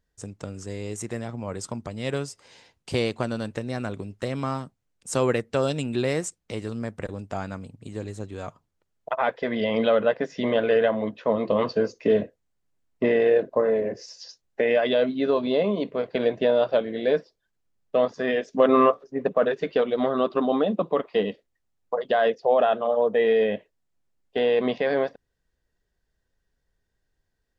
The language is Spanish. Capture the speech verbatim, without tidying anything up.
Entonces sí tenía como varios compañeros que cuando no entendían algún tema, sobre todo en inglés, ellos me preguntaban a mí y yo les ayudaba. Ah, qué bien, la verdad que sí me alegra mucho entonces que, que pues te haya ido bien y pues que le entiendas al inglés. Entonces, bueno, no sé si te parece que hablemos en otro momento porque pues ya es hora, ¿no? De que mi jefe me